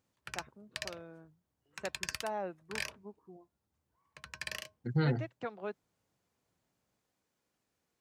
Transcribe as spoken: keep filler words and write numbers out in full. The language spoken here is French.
Par contre, euh, ça pousse pas euh, beaucoup, beaucoup. Mmh. Peut-être qu'en Bretagne,